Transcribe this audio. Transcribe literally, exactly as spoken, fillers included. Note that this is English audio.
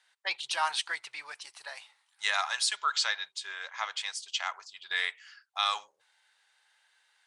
Thank you, John. It's great to be with you today. Yeah, I'm super excited to have a chance to chat with you today. Uh,